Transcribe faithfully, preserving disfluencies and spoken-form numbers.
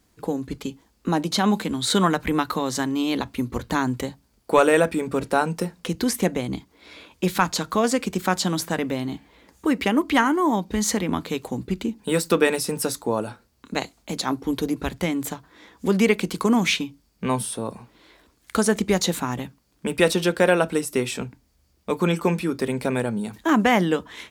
compiti, ma diciamo che non sono la prima cosa né la più importante. Qual è la più importante? Che tu stia bene e faccia cose che ti facciano stare bene. Poi piano piano penseremo anche ai compiti. Io sto bene senza scuola. Beh, è già un punto di partenza. Vuol dire che ti conosci? Non so. Cosa ti piace fare? Mi piace giocare alla PlayStation. O con il computer in camera mia. Ah, bello!